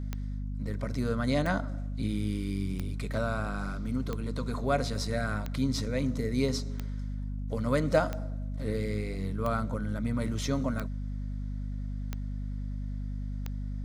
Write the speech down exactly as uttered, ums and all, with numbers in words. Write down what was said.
del partido de mañana y que cada minuto que le toque jugar, ya sea quince, veinte, diez o noventa, eh, lo hagan con la misma ilusión con la